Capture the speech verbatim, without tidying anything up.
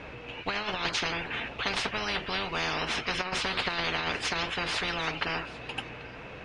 Whale watching, principally blue whales, is also carried out south of Sri Lanka.